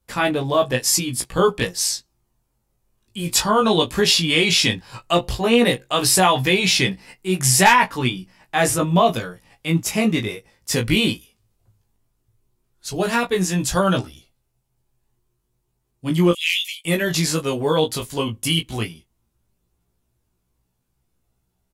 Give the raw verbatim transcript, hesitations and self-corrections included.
kind of love that seeds purpose, eternal appreciation, a planet of salvation, exactly as the mother intended it to be. So what happens internally when you allow the energies of the world to flow deeply